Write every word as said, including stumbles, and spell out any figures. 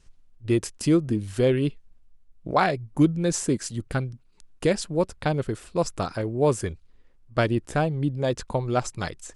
did till the very... Why, goodness sakes, you can guess what kind of a fluster I was in by the time midnight come last night.